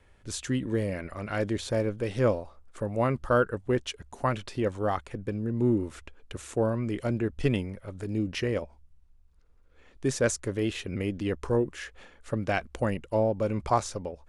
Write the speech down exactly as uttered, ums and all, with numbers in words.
The street ran on either side of the hill, from one part of which a quantity of rock had been removed to form the underpinning of the new jail. This excavation made the approach from that point all but impossible,